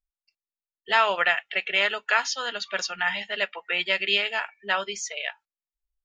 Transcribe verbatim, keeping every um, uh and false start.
La obra recrea el ocaso de los personajes de la epopeya griega "La Odisea".